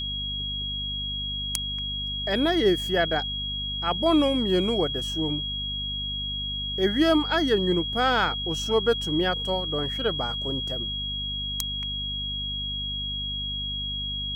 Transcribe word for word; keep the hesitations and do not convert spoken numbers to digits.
Ɛnɛ yɛ fiada. Abono mmienu wɔ dasuo mu. Ewiem ayɛ nwunu paa a osuo betumi atɔ dɔnhwere baako ntam.